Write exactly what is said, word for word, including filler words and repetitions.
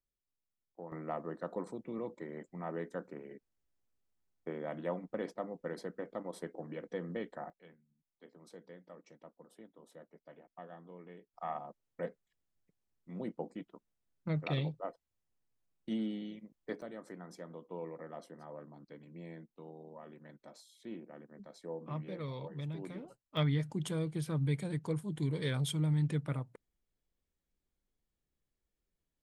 con la beca Colfuturo, que es una beca que te daría un préstamo, pero ese préstamo se convierte en beca en, desde un setenta, ochenta por ciento, o sea que estarías pagándole a muy poquito a largo Ok. plazo. Y te estarían financiando todo lo relacionado al mantenimiento, alimentación, sí, la alimentación, Ah, vivienda, pero los ven acá. estudios. Había escuchado que esas becas de Colfuturo eran solamente para